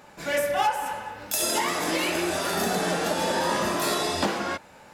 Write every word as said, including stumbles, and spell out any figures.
Christmas?